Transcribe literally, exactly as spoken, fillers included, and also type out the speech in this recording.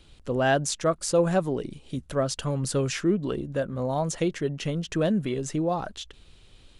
The lad struck so heavily, he thrust home so shrewdly, that Milon's hatred changed to envy as he watched.